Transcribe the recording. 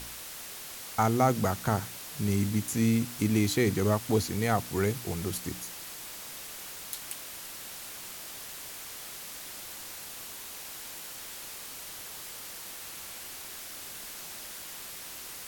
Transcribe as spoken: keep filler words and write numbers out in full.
Alágbàká ní ibi tí ilé-iṣẹ́ ìjọba pọ̀ sí ní Àkúrẹ́, Ondo State.